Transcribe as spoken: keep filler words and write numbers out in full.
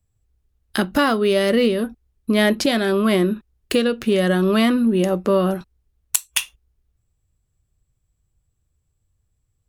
Apar wiye aryo nyang tyene angwen kelo pyerangwen wiye aboro.